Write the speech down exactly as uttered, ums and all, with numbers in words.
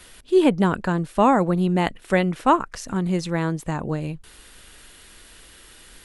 He had not gone far when he met Friend Fox on his rounds that way.